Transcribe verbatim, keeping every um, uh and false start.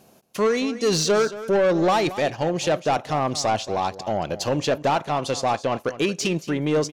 Free dessert for life at homechef dot com slash locked on. That's homechef dot com slash locked on for eighteen free meals